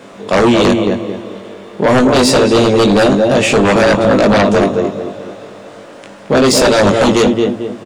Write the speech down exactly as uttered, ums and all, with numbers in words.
قوية وهم ليس لديهم إلا الشبهات والأباطيل وليس لهم حجج